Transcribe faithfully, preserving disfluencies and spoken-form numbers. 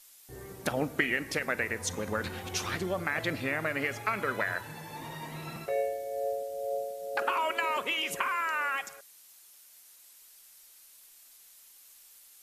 Don't be intimidated, Squidward. Try to imagine him in his underwear. Oh no, he's hot!